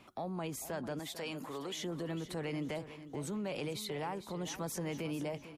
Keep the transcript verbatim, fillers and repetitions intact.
on Mayıs'ta Danıştay'ın kuruluş yıl dönümü töreninde uzun ve eleştirel konuşması nedeniyle